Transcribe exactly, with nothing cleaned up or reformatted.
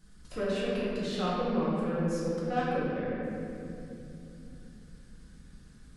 Fleischer kept a shop in Montfort and sold tobacco there.